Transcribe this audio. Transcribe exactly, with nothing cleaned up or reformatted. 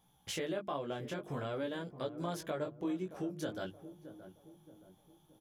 शेल्या पावलांच्या खुणांवेल्यान अदमास काडप पयलीं खूब जातालें.